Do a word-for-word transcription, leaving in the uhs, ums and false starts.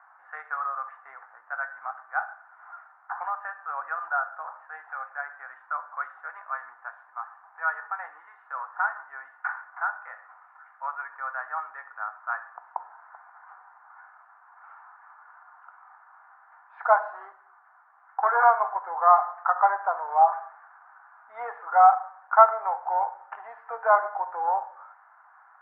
聖書を朗読していただきますが、この説を読んだ後、聖書を開いている人、ご一緒にお読みいたします。では、ヨハネにじゅう章さんじゅういち節だけ、大鶴兄弟読んでください。しかし、これらのことが書かれたのは、イエスが神の子キリストであることを